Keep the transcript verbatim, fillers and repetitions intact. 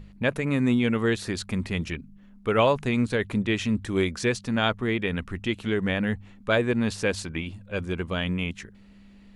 Nothing in the universe is contingent, but all things are conditioned to exist and operate in a particular manner by the necessity of the divine nature.